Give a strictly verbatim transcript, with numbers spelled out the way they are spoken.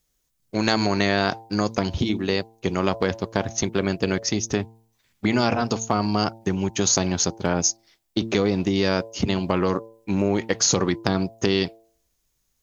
Una moneda no tangible que no la puedes tocar, simplemente no existe, vino agarrando fama de muchos años atrás y que hoy en día tiene un valor muy exorbitante